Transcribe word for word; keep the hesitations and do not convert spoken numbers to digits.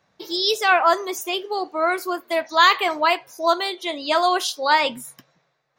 Geese are unmistakable birds with their black and white plumage and yellowish legs.